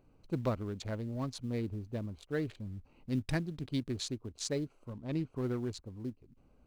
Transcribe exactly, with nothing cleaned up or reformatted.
to Butteridge, having once made his demonstration, intended to keep his secret safe from any further risk of leakage.